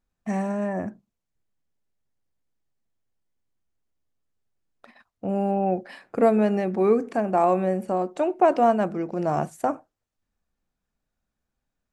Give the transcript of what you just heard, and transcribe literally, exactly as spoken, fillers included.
아, 오, 그러면은 목욕탕 나오면서 쫑파도 하나 물고 나왔어?